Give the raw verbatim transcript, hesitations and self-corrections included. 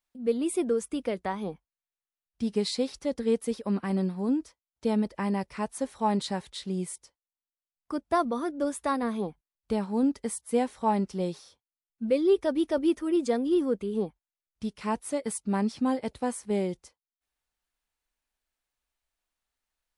बिल्ली से दोस्ती करता है। Die Geschichte dreht sich um einen Hund, der mit einer Katze Freundschaft schließt. कुत्ता बहुत दोस्ताना है। Der Hund ist sehr freundlich. बिल्ली कभी-कभी थोड़ी जंगली होती है। Die Katze ist manchmal etwas wild.